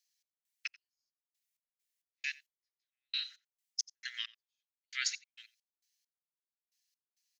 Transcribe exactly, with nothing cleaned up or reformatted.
Weiß nicht.